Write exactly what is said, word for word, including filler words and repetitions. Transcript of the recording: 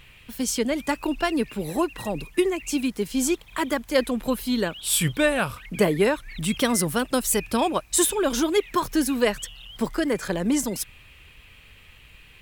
Professionnel t'accompagne pour reprendre une activité physique adaptée à ton profil. Super! D'ailleurs, du quinze au vingt-neuf septembre, ce sont leurs journées portes ouvertes. Pour connaître la maison